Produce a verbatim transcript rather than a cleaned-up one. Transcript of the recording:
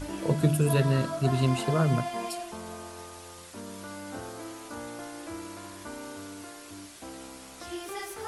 O kültür üzerine diyebileceğim bir şey var mı?